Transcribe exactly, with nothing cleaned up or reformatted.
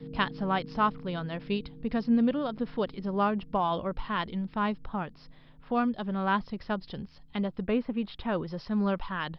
Cats alight softly on their feet, because in the middle of the foot is a large ball or pad in five parts, formed of an elastic substance, and at the base of each toe is a similar pad.